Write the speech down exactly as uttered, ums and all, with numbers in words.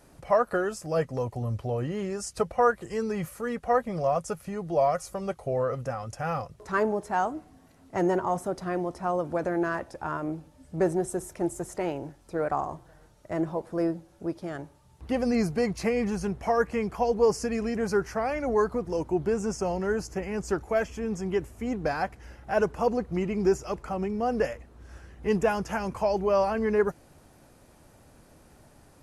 Parkers, like local employees, to park in the free parking lots a few blocks from the core of downtown. Time will tell, and then also time will tell of whether or not um, businesses can sustain through it all, and hopefully we can. Given these big changes in parking, Caldwell City leaders are trying to work with local business owners to answer questions and get feedback at a public meeting this upcoming Monday. In downtown Caldwell, I'm your neighbor.